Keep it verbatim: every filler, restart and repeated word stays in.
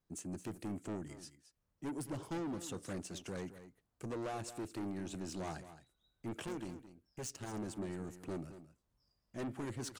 Since in the fifteen forties, it was the home of Sir Francis Drake for the last fifteen years of his life, including his time as mayor of Plymouth, and where his